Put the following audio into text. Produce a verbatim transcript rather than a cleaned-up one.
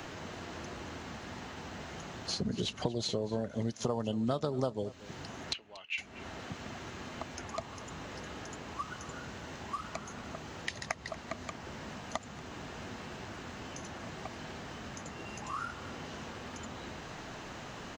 So let me just pull this over and we throw in another level to watch.